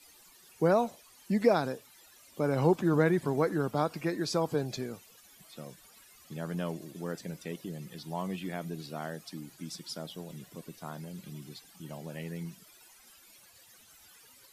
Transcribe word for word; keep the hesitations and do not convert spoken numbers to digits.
Well, you got it, but I hope you're ready for what you're about to get yourself into. So you never know where it's going to take you, and as long as you have the desire to be successful and you put the time in and you just you don't let anything